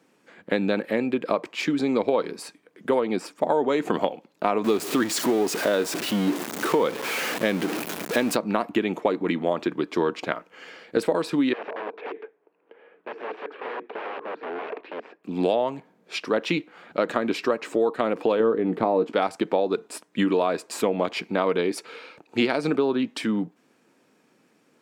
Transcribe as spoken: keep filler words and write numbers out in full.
and then ended up choosing the Hoyas, going as far away from home out of those three schools as he could, and ends up not getting quite what he wanted with Georgetown. As far as who he is on the tape, this is a six-foot player who's left. He's long, stretchy, a kind of stretch four kind of player in college basketball that's utilized so much nowadays. He has an ability to